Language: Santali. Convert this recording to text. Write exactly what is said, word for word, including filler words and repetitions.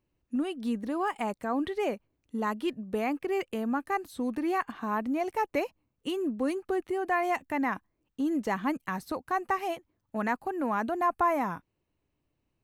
ᱱᱩᱭ ᱜᱤᱫᱽᱨᱟᱹᱣᱟᱜ ᱮᱠᱟᱣᱩᱱᱴ ᱨᱮ ᱞᱟᱹᱜᱤᱫ ᱵᱮᱝᱠ ᱨᱮ ᱮᱢᱟᱠᱟᱱ ᱥᱩᱫᱽ ᱨᱮᱭᱟᱜ ᱦᱟᱨ ᱧᱮᱞ ᱠᱟᱛᱮ ᱤᱧ ᱵᱟᱹᱧ ᱯᱟᱹᱛᱭᱟᱹᱣ ᱫᱟᱲᱮᱭᱟᱜ ᱠᱟᱱᱟ ! ᱤᱧ ᱡᱟᱦᱟᱸᱧ ᱟᱥᱚᱜ ᱠᱟᱱ ᱛᱟᱦᱮᱸᱫ ᱚᱱᱟ ᱠᱷᱚᱱ ᱱᱚᱶᱟ ᱫᱚ ᱱᱟᱯᱟᱭᱟ ᱾